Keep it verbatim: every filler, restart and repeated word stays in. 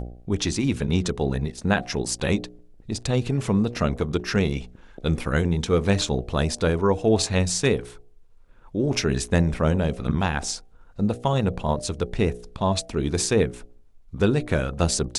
which is even eatable in its natural state, is taken from the trunk of the tree and thrown into a vessel placed over a horsehair sieve. Water is then thrown over the mass, and the finer parts of the pith pass through the sieve. The liquor thus obtained